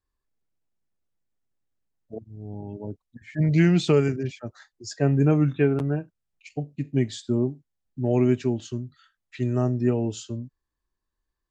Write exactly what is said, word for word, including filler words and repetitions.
Oo, bak düşündüğümü söyledin şu an. İskandinav ülkelerine çok gitmek istiyorum. Norveç olsun, Finlandiya olsun.